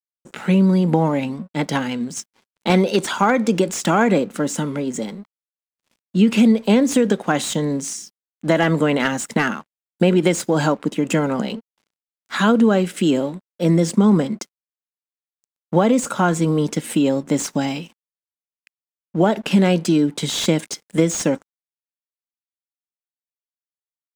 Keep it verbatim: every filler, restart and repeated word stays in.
supremely boring at times, and it's hard to get started for some reason. You can answer the questions that I'm going to ask now. Maybe this will help with your journaling. How do I feel in this moment? What is causing me to feel this way? What can I do to shift this circle?